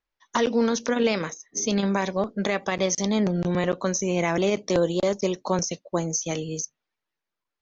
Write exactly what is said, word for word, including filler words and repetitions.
Algunos problemas, sin embargo, reaparecen en un número considerable de teorías del consecuencialismo.